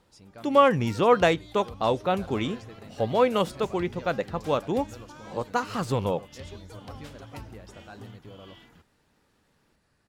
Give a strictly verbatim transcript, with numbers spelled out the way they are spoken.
তোমাৰ নিজৰ দায়িত্বক আওকাণ কৰি সময় নষ্ট কৰি থকা দেখা পোৱাটো হতাশাজনক।